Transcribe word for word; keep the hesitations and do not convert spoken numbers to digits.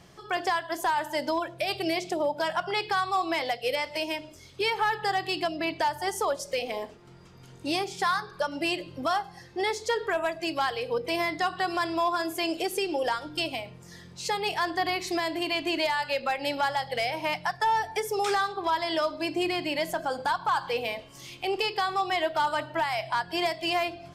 प्रचार प्रसार से दूर एकनिष्ठ होकर अपने कामों में लगे रहते हैं। ये हर तरह की गंभीरता से सोचते हैं। ये शांत, गंभीर व निश्चल प्रवृत्ति वाले होते हैं। डॉक्टर मनमोहन सिंह इसी मूलांक के हैं। शनि अंतरिक्ष में धीरे धीरे आगे बढ़ने वाला ग्रह है, अतः इस मूलांक वाले लोग भी धीरे धीरे सफलता पाते हैं। इनके कामों में रुकावट प्राय आती रहती है।